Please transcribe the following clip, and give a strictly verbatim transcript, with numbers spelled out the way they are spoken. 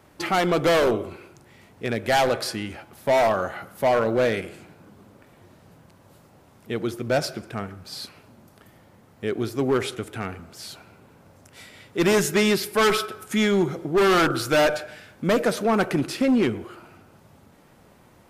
Time ago, in a galaxy far, far away, it was the best of times. It was the worst of times. It is these first few words that make us want to continue.